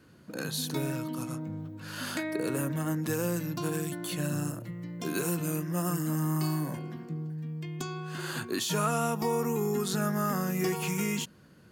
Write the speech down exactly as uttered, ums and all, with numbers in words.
مثل قبل دل من دل بکن دل من شب و روز من یکیش